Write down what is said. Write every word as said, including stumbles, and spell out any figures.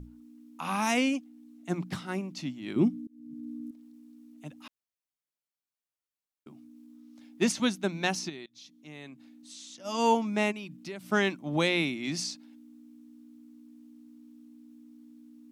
I am kind to you, and I This was the message in so many different ways.